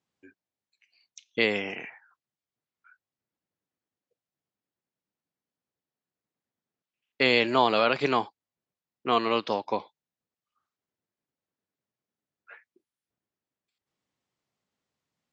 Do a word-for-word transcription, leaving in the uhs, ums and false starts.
Eh, eh, no, la verdad es que no. No, no lo toco.